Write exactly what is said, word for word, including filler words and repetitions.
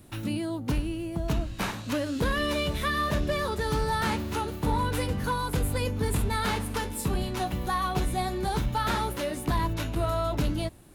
feel real. We're learning how to build a life from forms and calls and sleepless nights. Between the flowers and the files, there's laughter growing in